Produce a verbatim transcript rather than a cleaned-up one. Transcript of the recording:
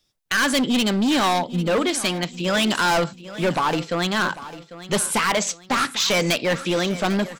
as I'm eating a meal, noticing the feeling of your body filling up, the satisfaction that you're feeling from the